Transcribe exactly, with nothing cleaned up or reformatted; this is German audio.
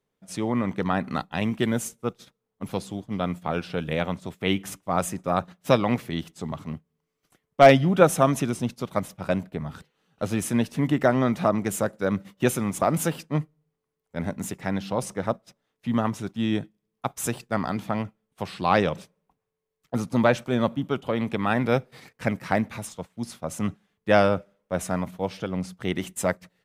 Nationen und Gemeinden eingenistet und versuchen dann falsche Lehren, so Fakes quasi da salonfähig zu machen. Bei Judas haben sie das nicht so transparent gemacht. Also die sind nicht hingegangen und haben gesagt, ähm, hier sind unsere Ansichten, dann hätten sie keine Chance gehabt. Vielmehr haben sie die Absichten am Anfang verschleiert. Also zum Beispiel in einer bibeltreuen Gemeinde kann kein Pastor Fuß fassen, der bei seiner Vorstellungspredigt sagt,